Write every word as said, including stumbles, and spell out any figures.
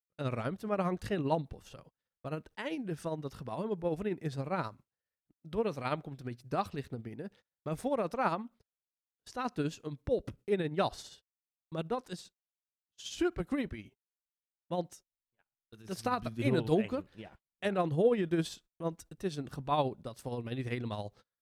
een ruimte, maar er hangt geen lamp of zo. Maar aan het einde van dat gebouw, helemaal bovenin, is een raam. Door dat raam komt een beetje daglicht naar binnen. Maar voor dat raam staat dus een pop in een jas. Maar dat is super creepy. Want dat, is dat staat er in het donker. Ja. En dan hoor je dus, want het is een gebouw dat volgens mij niet helemaal